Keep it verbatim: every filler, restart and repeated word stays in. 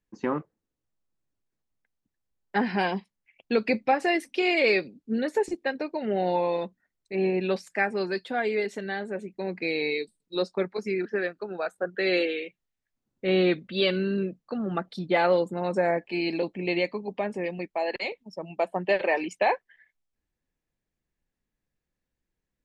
Atención. Ajá. Lo que pasa es que no es así tanto como, eh, los casos. De hecho, hay escenas así como que los cuerpos sí se ven como bastante, eh, bien como maquillados, ¿no? O sea, que la utilería que ocupan se ve muy padre, o sea, bastante realista.